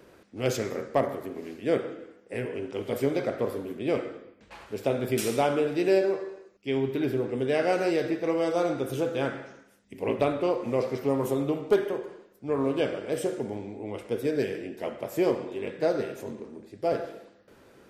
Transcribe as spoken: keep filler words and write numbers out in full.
No es el reparto de cinco mil millones, es una incautación de catorce mil millones. Me están diciendo, dame el dinero, que utilice lo que me dé a gana y a ti te lo voy a dar en dezasete anos. Y por lo tanto, nos que estuvamos dando un peto, nos lo llevan. Eso es como un, unha especie de incautación directa de fondos municipais.